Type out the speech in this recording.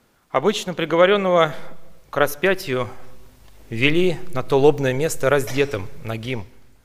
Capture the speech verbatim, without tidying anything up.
Обычно приговоренного к распятию вели на то лобное место раздетым, нагим.